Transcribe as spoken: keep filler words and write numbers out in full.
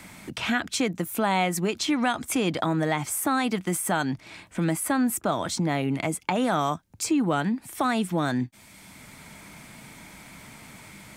captured the flares which erupted on the left side of the Sun from a sunspot known as A R two one five one.